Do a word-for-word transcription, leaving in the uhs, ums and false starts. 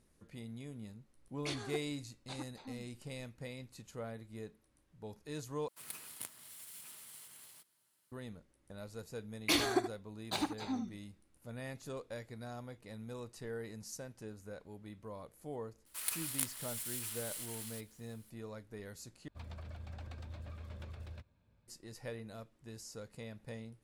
European Union will engage in a campaign to try to get both Israel agreement. And as I've said many times, I believe that there will be financial, economic, and military incentives that will be brought forth to these countries that will make them feel like they are secure. Is heading up this uh, campaign.